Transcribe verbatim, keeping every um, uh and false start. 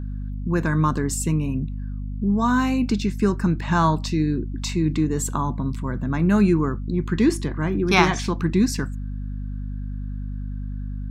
with our mothers singing. Why did you feel compelled to to do this album for them? I know you were you produced it, right? You were yes. the actual producer.